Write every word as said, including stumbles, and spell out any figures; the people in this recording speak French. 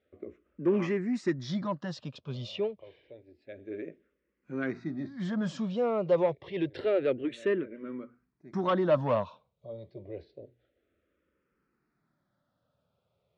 Donc j'ai vu cette gigantesque exposition. Je me souviens d'avoir pris le train vers Bruxelles pour aller la voir.